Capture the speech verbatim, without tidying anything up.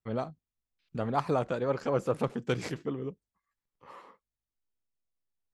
لا، ده من احلى تقريبا خمس افلام في التاريخ الفيلم ده.